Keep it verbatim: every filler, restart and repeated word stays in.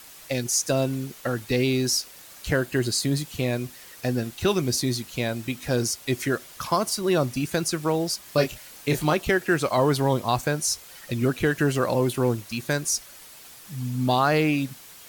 and stun or daze characters as soon as you can, and then kill them as soon as you can, because if you're constantly on defensive rolls, like if my characters are always rolling offense and your characters are always rolling defense, my